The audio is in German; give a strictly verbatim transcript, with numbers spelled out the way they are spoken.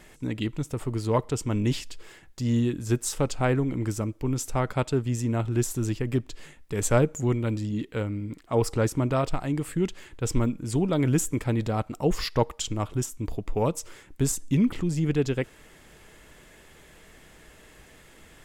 ein Ergebnis dafür gesorgt, dass man nicht die Sitzverteilung im Gesamtbundestag hatte, wie sie nach Liste sich ergibt. Deshalb wurden dann die ähm, Ausgleichsmandate eingeführt, dass man so lange Listenkandidaten aufstockt nach Listenproporz, bis inklusive der direkten